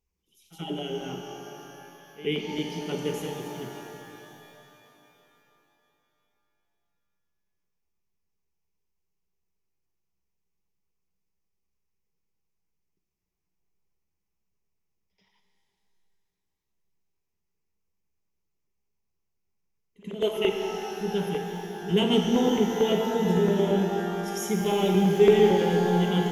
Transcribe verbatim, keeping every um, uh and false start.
Ah là là. Et l'équipe adversaire en finale. Tout à fait, tout à fait. Là maintenant, il faut attendre euh, ce qui va arriver euh, dans les matchs.